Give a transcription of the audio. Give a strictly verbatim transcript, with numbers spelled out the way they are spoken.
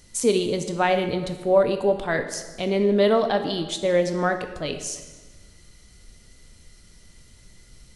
city is divided into four equal parts, and in the middle of each there is a marketplace.